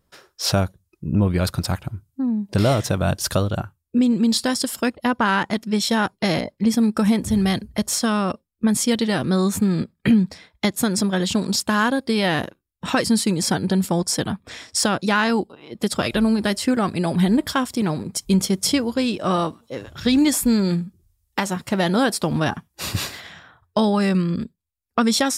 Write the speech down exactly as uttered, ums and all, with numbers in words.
så må vi også kontakte ham. Mm. Det lader til at være et skred der. Min, min største frygt er bare, at hvis jeg uh, ligesom går hen til en mand, at så man siger det der med, sådan, at sådan som relationen starter, det er højst sandsynligt sådan, den fortsætter. Så jeg er jo, det tror jeg ikke, der er nogen, der er i tvivl om, enormt handlekraftig, enormt initiativrig, og øh, rimelig sådan, altså kan være noget af et stormvejr. og, øhm, og hvis jeg